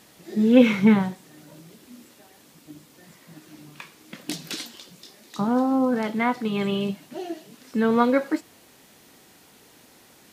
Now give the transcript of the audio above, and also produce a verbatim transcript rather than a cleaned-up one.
Yeah. Oh, that nap nanny. It's no longer for